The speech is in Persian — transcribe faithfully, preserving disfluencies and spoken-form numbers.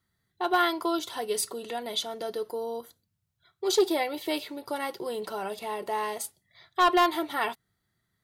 و با انگشت هاگسکویل را نشان داد و گفت موش کرمی فکر می کند او این کارا کرده است. قبلا هم حرف